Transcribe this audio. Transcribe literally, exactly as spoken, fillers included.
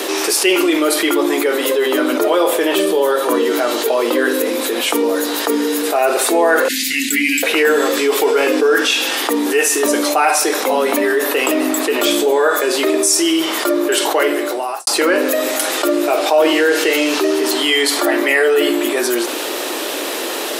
Distinctly, most people think of either you have an oil finish floor or you have a polyurethane finish floor. Uh, the floor is here, a beautiful red birch. This is a classic polyurethane finish floor. As you can see, there's quite a gloss to it. Uh, polyurethane is used primarily because there's